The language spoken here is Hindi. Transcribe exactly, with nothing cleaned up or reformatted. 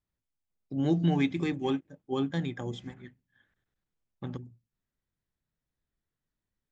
मूक मूवी थी, कोई बोलता बोलता नहीं था उसमें, मतलब।